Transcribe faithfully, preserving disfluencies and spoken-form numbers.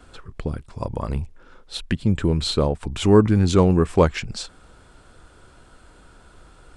replied Clawbonny, speaking to himself, absorbed in his own reflections.